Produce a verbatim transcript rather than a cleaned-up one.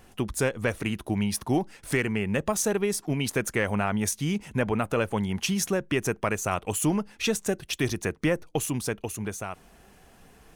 zástupce ve Frýdku Místku, firmy Nepa Service u Místeckého náměstí nebo na telefonním čísle pět set padesát osm šest set čtyřicet pět osm set osmdesát.